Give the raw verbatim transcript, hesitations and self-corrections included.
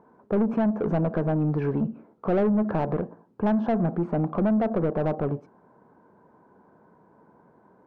Policjant zamyka za nim drzwi. Kolejny kadr. Plansza z napisem Komenda Powiatowa Policji.